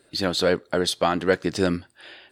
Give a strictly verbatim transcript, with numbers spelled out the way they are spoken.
You know, so I, I respond directly to them.